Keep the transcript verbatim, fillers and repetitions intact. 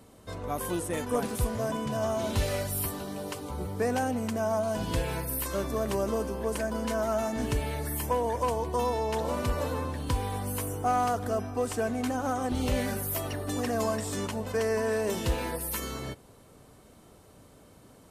bafunse kwa tusongani na upelani na tatwali walo tupozani na oh oh oh akaposha ni nani mwene wanshikupe